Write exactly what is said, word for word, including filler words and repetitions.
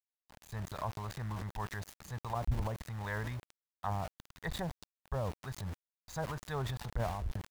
since also let's get Moving Fortress, since a lot of people like Singularity, uh, it's just, bro, listen, Sightless Steel is just a better option.